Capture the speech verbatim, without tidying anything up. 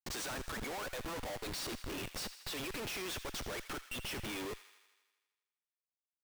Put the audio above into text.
designed for your ever-evolving sleep needs, so you can choose what's right for each of you